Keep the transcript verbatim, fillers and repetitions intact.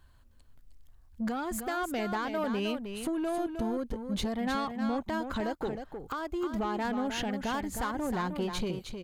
ઘાસના મેદાનોને ફૂલો, ધોધ, ઝરણાં, મોટા ખડકો આદિ દ્વારાનો શણગાર સારો લાગે છે.